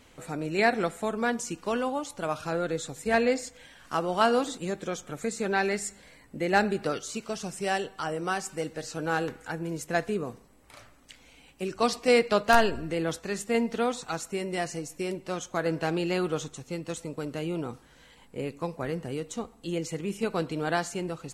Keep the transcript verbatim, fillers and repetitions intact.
familiar lo forman psicólogos, trabajadores sociales, abogados y otros profesionales del ámbito psicosocial, además del personal administrativo. El coste total de los tres centros asciende a seiscientos cuarenta mil euros ochocientos cincuenta y uno con cuarenta y ocho y el servicio continuará siendo gestionado